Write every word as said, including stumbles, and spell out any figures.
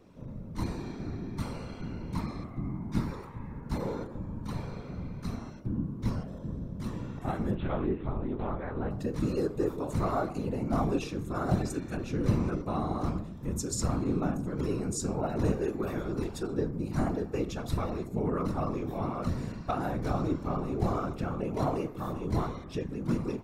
I'm a Charlie Pollywog. I like to be a bipple frog, eating all the chiffons, adventure in the bog. It's a soggy life for me, and so I live it warily, to live behind a bay chop's folly for a pollywog. By golly, pollywog, jolly wally, pollywog, jiggly wiggly.